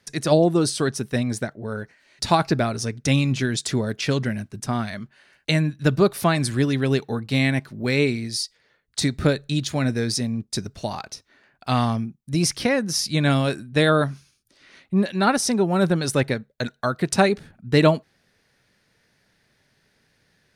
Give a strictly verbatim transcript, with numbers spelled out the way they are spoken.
It's all those sorts of things that were talked about as like dangers to our children at the time. And the book finds really, really organic ways to put each one of those into the plot. Um, these kids, you know, they're n- not a single one of them is like a an archetype. They don't